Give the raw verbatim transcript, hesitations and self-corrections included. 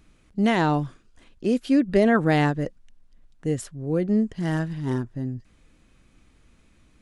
Now, if you'd been a rabbit, this wouldn't have happened.